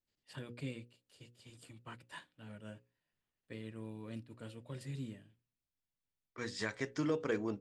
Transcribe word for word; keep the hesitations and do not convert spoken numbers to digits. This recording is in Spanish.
Es algo que, que, que, que impacta, la verdad. Pero en tu caso, ¿cuál sería? Pues ya que tú lo preguntas,